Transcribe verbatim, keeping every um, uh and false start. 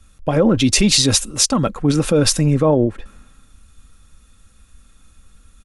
Biology teaches us that the stomach was the first thing evolved.